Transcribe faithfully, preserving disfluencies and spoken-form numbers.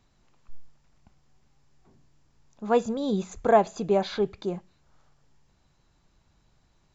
возьми и исправь себе ошибки